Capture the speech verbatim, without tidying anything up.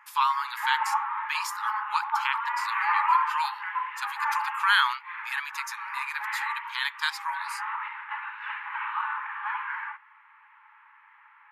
Following effects based on what tactics are in your control. So if you control the crown, the enemy takes a negative two to panic test rolls.